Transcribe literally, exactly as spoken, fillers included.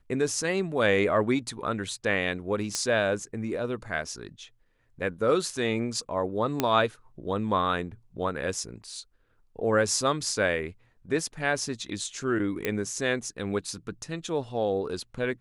In the same way are we to understand what he says in the other passage, that those things are one life, one mind, one essence. Or as some say, this passage is true in the sense in which the potential whole is predicated